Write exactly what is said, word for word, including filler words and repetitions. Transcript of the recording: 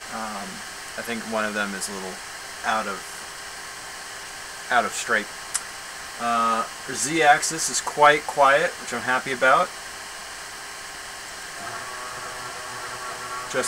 Um, I think one of them is a little out of out of straight. Uh, our Z-axis is quite quiet, which I'm happy about.